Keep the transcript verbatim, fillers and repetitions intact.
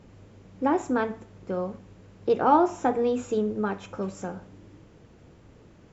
last month though it all suddenly seemed much closer